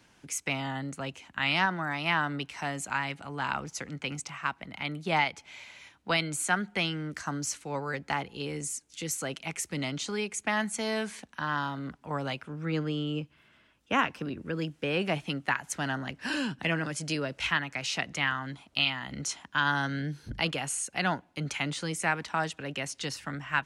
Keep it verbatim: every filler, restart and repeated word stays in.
expand. Like, I am where I am because I've allowed certain things to happen. And yet, when something comes forward that is just like exponentially expansive, um, or like really, yeah, it could be really big, I think that's when I'm like, oh, I don't know what to do. I panic, I shut down. And um, I guess I don't intentionally sabotage, but I guess just from having